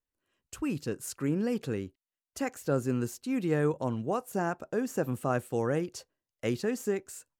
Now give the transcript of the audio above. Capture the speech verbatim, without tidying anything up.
Tweet at Screen Lately. Text us in the studio on WhatsApp oh seven five four eight, eight oh six,